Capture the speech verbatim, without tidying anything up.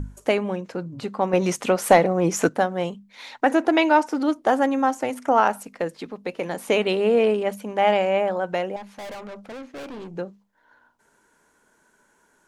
Gostei muito de como eles trouxeram isso também. Mas eu também gosto do- das animações clássicas, tipo Pequena Sereia, Cinderela, Bela e a Fera é o meu preferido.